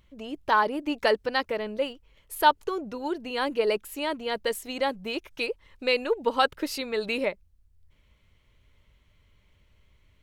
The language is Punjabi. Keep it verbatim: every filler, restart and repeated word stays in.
ਦੀ ਤਾਰੇ ਦੀ ਕਲਪਨਾ ਕਰਨ ਲਈ ਸਭ ਤੋਂ ਦੂਰ ਦੀਆਂ ਗਲੈਕਸੀਆਂ ਦੀਆਂ ਤਸਵੀਰਾਂ ਦੇਖ ਕੇ ਮੈਨੂੰ ਬਹੁਤ ਖੁਸ਼ੀ ਮਿਲਦੀ ਹੈ।